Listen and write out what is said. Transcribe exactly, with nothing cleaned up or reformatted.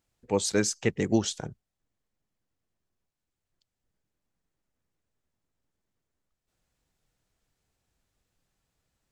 postres que te gustan.